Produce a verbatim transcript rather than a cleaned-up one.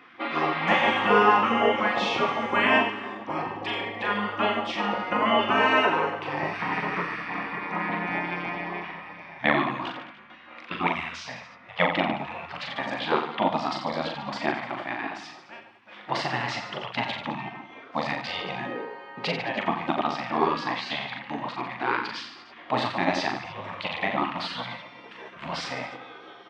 may not always show it, but deep down don't you know that I care. Meu amor, reconheça que alguém no mundo te desejando todas as coisas boas que a vida oferece. Você merece tudo que é de bom, pois é digna, digna de uma vida prazerosa e cheia de boas novidades, pois oferece a mim o que de melhor possui, você.